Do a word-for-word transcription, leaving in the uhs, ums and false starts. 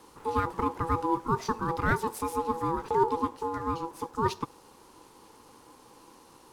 Я при проведенні обшуку одразу це заявила, люди, які належать ці кошти.